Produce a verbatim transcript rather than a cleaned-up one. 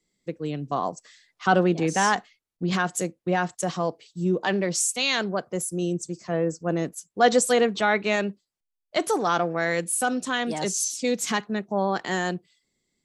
involved. How do we yes. do that? We have to, we have to help you understand what this means, because when it's legislative jargon, it's a lot of words. Sometimes yes. it's too technical, and